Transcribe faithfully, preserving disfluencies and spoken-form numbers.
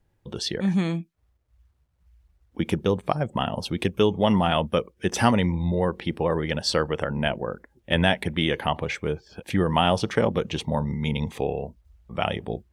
this year. Mm-hmm. We could build five miles. We could build one mile, but it's how many more people are we going to serve with our network? And that could be accomplished with fewer miles of trail, but just more meaningful, valuable